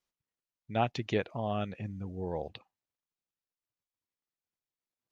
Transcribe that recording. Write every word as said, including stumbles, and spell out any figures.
Not to get on in the world.